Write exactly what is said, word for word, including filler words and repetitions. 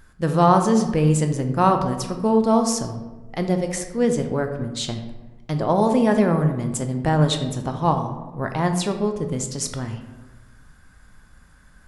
The vases, basins, and goblets were gold also, and of exquisite workmanship, and all the other ornaments and embellishments of the hall were answerable to this display.